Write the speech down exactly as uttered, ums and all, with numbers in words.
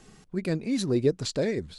We can easily get the staves.